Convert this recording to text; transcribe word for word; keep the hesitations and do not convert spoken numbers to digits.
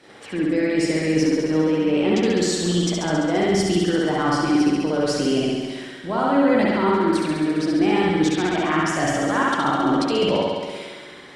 through various areas of the building. They entered the suite of then Speaker of the House, Nancy Pelosi. And while we were in a conference room, there was a man who was trying to access a laptop on the table.